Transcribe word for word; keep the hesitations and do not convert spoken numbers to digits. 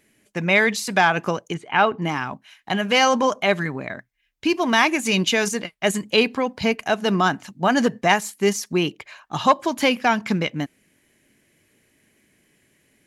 The Marriage Sabbatical is out now and available everywhere. People magazine chose it as an April pick of the month, one of the best this week, a hopeful take on commitment.